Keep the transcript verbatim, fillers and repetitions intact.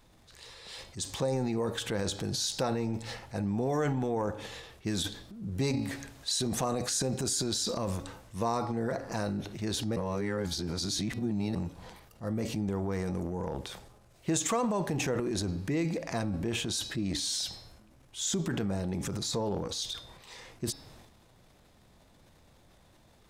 His playing in the orchestra has been stunning, and more and more his big symphonic synthesis of Wagner and his are making their way in the world. His trombone concerto is a big, ambitious piece, super demanding for the soloist. It's